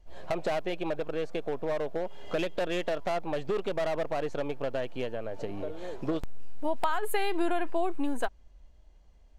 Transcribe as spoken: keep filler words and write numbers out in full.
हम चाहते हैं कि मध्य प्रदेश के कोटवारों को कलेक्टर रेट अर्थात मजदूर के बराबर पारिश्रमिक प्रदान किया जाना चाहिए। भोपाल से ब्यूरो रिपोर्ट न्यूज़।